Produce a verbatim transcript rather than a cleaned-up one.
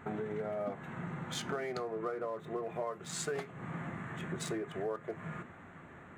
The uh, screen on the radar is a little hard to see, but you can see it's working.